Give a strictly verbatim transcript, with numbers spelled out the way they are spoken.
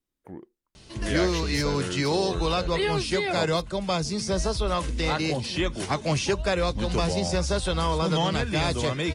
E o, e o Diogo lá do Aconchego Carioca, é um barzinho sensacional que tem ali. Aconchego? Aconchego Carioca, é um barzinho sensacional lá da Dona Cátia.